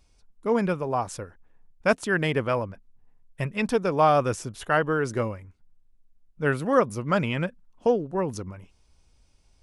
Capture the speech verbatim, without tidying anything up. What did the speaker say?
Go into the law, sir. That's your native element. And into the law the subscriber is going. There's worlds of money in it. Whole worlds of money.